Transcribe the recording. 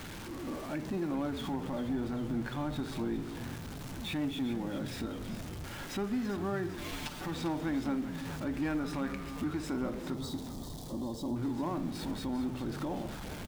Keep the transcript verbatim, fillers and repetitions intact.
I think in the last four or five years I've been consciously changing the way I sit. So these are very personal things, and again, it's like you could say that about someone who runs or someone who plays golf.